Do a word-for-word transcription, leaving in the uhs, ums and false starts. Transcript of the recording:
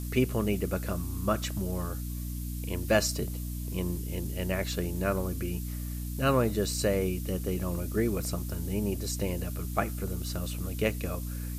people need to become much more invested in, in, and actually not only be, not only just say that they don't agree with something, they need to stand up and fight for themselves from the get-go.